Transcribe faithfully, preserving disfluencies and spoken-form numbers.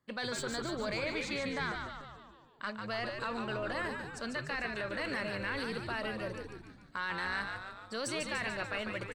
பீர்பல் சொன்னது ஒரே விஷயம்தான், அக்பர் அவங்களோட சொந்தக்காரங்களை விட நிறைய நாள் இருப்பாருங்கிறது. ஆனா ஜோசியக்காரங்க பயன்படுத்தி